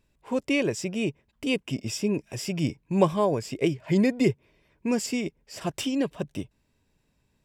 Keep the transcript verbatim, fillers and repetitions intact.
Hotel ꯑꯁꯤꯒꯤ ꯇꯦꯞꯀꯤ ꯏꯁꯤꯡ ꯑꯁꯤꯒꯤ ꯃꯍꯥꯎ ꯑꯁꯤ ꯑꯩ ꯍꯩꯅꯗꯦ, ꯃꯁꯤ ꯁꯥꯊꯤꯅ ꯐꯠꯇꯦ꯫